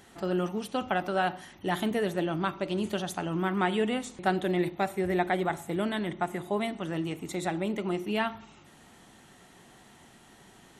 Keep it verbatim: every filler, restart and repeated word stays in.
Todos los gustos, para toda la gente, desde los más pequeñitos hasta los más mayores, tanto en el espacio de la calle Barcelona, en el espacio joven, pues del dieciséis al veinte, como decía.